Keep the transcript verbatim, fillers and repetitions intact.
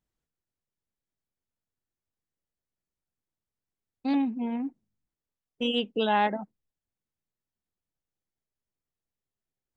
Ujú. Sí, claro.